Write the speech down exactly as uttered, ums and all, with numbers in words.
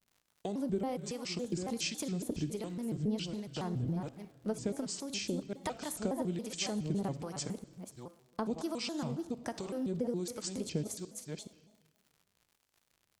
Он выбирает девушек исключительно с определенными внешними данными. Во всяком случае, так рассказывали девчонки на работе. А вот его жена, которую мне довелось повстречать,